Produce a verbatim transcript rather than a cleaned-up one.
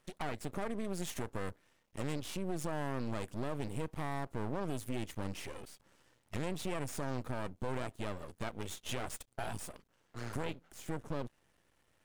all right, so Cardi B was a stripper, and then she was on, like, Love and Hip Hop or one of those V H one shows. And then she had a song called Bodak Yellow that was just awesome. Great strip club.